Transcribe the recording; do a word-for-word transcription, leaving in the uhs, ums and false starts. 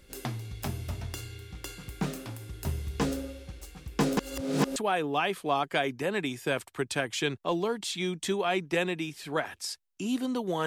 That's why LifeLock Identity Theft Protection alerts you to identity threats, even the ones